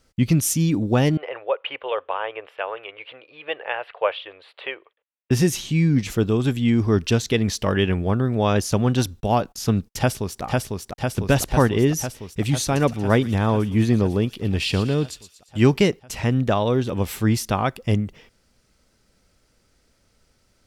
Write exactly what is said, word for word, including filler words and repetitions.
You can see when and what people are buying and selling, and you can even ask questions too. This is huge for those of you who are just getting started and wondering why someone just bought some Tesla stock. Tesla stock. Tesla. The best Tesla part is, Tesla if you sign up right now using the link in the show notes, you'll get ten dollars of a free stock, and